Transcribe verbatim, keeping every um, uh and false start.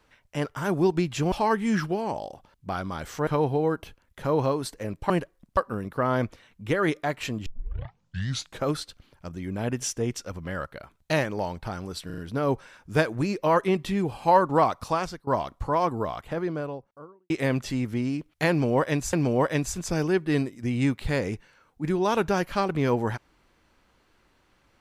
and I will be joined, par usual, by my friend, cohort, co-host, and partner in crime, Gary Action, East Coast of the United States of America. And longtime listeners know that we are into hard rock, classic rock, prog rock, heavy metal, early M T V, and more, and, and more. And since I lived in the U K, we do a lot of dichotomy over